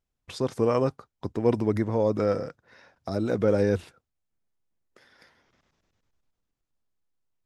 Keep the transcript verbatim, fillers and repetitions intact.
صرصار طلع لك، كنت برضه بجيبها واقعد اعلق بقى العيال.